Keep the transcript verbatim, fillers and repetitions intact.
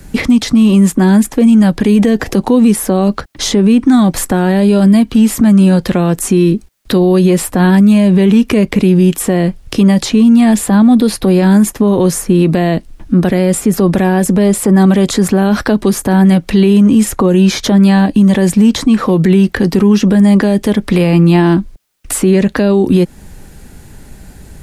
Tehnični in znanstveni napredek tako visok, še vedno obstajajo nepismeni otroci. To je stanje velike krivice, ki načenja samo dostojanstvo osebe. Brez izobrazbe se namreč zlahka postane plen izkoriščanja in različnih oblik družbenega trpljenja. Cerkev je